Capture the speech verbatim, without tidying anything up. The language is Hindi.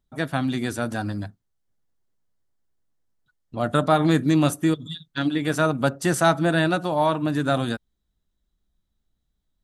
क्या फैमिली के साथ जाने में? वाटर पार्क में इतनी मस्ती होती है फैमिली के साथ, बच्चे साथ में रहे ना तो और मजेदार हो जाता